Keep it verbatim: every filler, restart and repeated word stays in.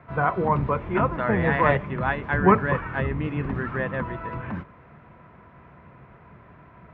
that one, but the other Sorry, thing is I like... Sorry, I had to. I, I regret, I immediately regret everything.